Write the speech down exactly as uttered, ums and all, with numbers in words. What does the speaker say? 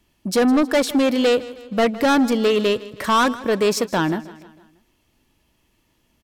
ജമ്മു കശ്മീരിലെ ബഡ്ഗാം ജില്ലയിലെ ഖാഗ് പ്രദേശത്താണ്